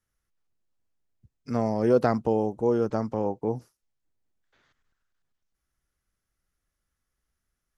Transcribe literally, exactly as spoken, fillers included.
No, yo tampoco, yo tampoco.